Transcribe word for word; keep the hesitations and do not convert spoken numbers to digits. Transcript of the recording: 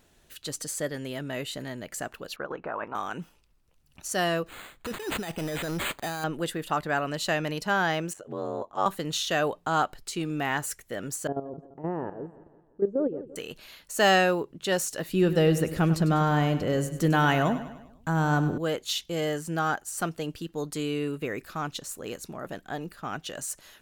just to sit in the emotion and accept what's really going on. So defense mechanisms, um, which we've talked about on the show many times, will often show up to mask themselves as resiliency. So just a few of those that come to mind is denial, um, which is not something people do very consciously. It's more of an unconscious